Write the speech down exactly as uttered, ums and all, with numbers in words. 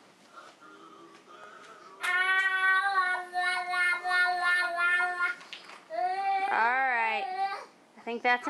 Alright, I think that's